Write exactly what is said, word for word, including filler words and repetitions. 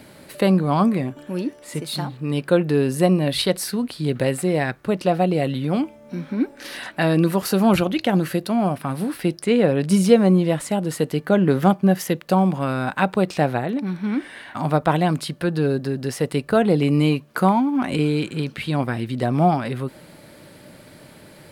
Feng Wang. Oui, c'est, c'est ça. C'est une école de zen shiatsu qui est basée à Poète-Laval et à Lyon. Mmh. Euh, nous vous recevons aujourd'hui car nous fêtons, enfin vous fêtez euh, le dixième anniversaire de cette école le vingt-neuf septembre euh, à Poète-Laval. Mmh. On va parler un petit peu de, de, de cette école. Elle est née quand ? et, et puis on va évidemment évoquer